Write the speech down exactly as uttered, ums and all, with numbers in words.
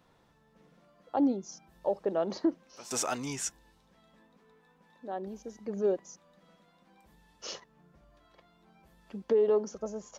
Anis, auch genannt. Was ist Anis? Na, Anis ist ein Gewürz. Du bildungsresistent.